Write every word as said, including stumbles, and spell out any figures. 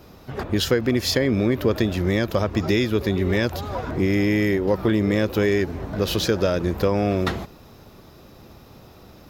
Isso vai beneficiar em muito o atendimento, a rapidez do atendimento e o acolhimento aí da sociedade. Então,